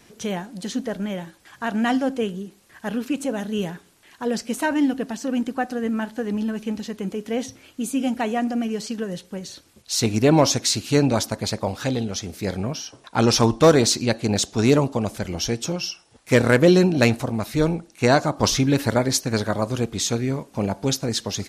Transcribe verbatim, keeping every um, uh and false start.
Chea, Josu Ternera, Arnaldo Otegui, a Rufi Echevarría, a los que saben lo que pasó el veinticuatro de marzo de mil novecientos setenta y tres y siguen callando medio siglo después. ¿Seguiremos exigiendo hasta que se congelen los infiernos? A los autores y a quienes pudieron conocer los hechos, que revelen la información que haga posible cerrar este desgarrador episodio con la puesta a disposición